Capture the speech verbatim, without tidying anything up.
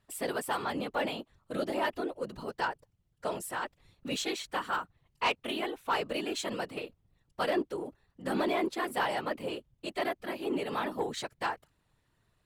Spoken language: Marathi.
सर्वसामान्यपणे हृदयातून उद्भवतात, कंसात विशेषतः ॲट्रियल फायब्रिलेशनमध्ये, परंतु धमन्यांच्या जाळ्यामध्ये इतरत्रही निर्माण होऊ शकतात.